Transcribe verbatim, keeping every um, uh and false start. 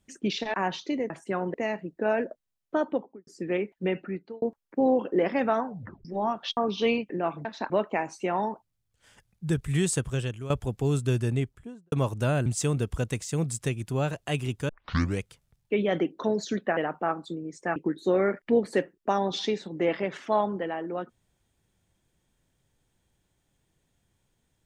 qui cherchent à acheter des actions de terres agricoles, pas pour cultiver, mais plutôt pour les revendre, pouvoir changer leur vocation. De plus, ce projet de loi propose de donner plus de mordant à la mission de protection du territoire agricole Québec. Il y a des consultations de la part du ministère de l'Agriculture pour se pencher sur des réformes de la loi